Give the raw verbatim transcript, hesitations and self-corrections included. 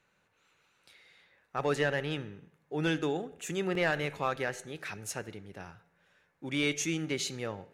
아버지 하나님, 오늘도 주님 은혜 안에 거하게 하시니 감사드립니다. 우리의 주인 되시며